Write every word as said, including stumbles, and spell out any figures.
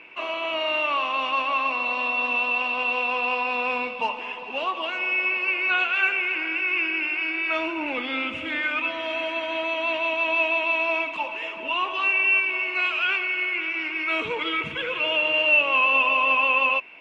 الفراق